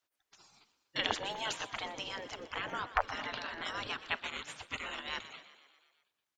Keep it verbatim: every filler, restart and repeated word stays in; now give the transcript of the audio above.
Los niños aprendían temprano a cuidar el ganado y a prepararse para la guerra.